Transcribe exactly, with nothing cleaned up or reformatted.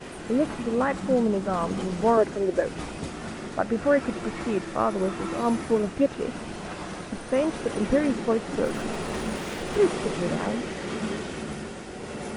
He lifted a light form in his arms and bore it from the boat. But before he could proceed farther with his arm full of pity, a faint but imperious voice spoke. "Please put me down."